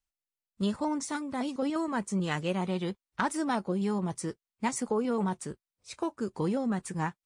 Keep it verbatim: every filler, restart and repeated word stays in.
日本三大五葉松に挙げられる、東五葉松、那須五葉松、四国五葉松が